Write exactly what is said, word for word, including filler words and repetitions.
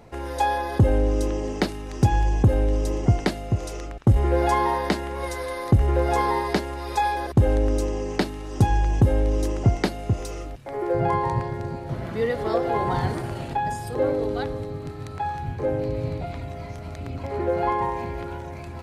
Beautiful woman, a super woman.